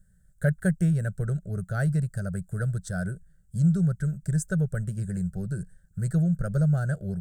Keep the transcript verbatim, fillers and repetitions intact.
கட்கட்டே எனப்படும் ஒரு காய்கறி கலவை குழம்புச்சாறு இந்து மற்றும் கிறிஸ்தவ பண்டிகைகளின் போது மிகவும் பிரபலமான ஓர்